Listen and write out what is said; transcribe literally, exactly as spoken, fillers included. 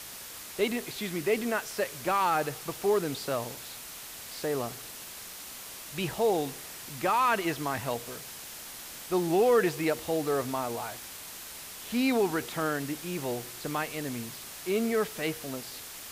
They do, excuse me, they do not set God before themselves. Selah. Behold, God is my helper. The Lord is the upholder of my life. He will return the evil to my enemies. In your faithfulness,